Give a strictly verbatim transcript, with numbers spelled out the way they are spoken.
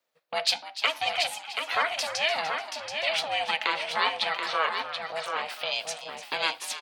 Which I think is hard to do. Usually, like, I've loved your car with my feet, and it's